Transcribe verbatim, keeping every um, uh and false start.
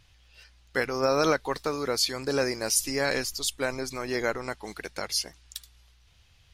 Pero dada la corta duración de la dinastía estos planes no llegaron a concretarse.